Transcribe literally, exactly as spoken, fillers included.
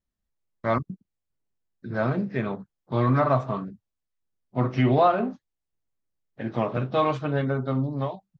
Claro, realmente no, por una razón. Porque igual, el conocer todos los pensamientos de todo el mundo.